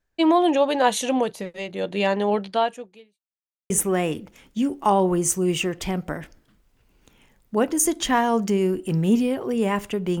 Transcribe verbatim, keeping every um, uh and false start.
Benim olunca o beni aşırı motive ediyordu. Yani orada daha çok gel- Is late. You always lose your temper. What does a child do immediately after being